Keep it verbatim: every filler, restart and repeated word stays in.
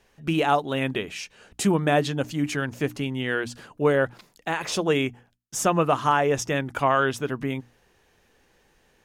be outlandish to imagine a future in fifteen years where actually some of the highest end cars that are being